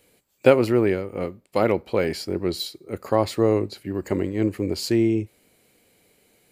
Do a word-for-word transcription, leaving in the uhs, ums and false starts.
That was really a, a vital place. There was a crossroads if you were coming in from the sea.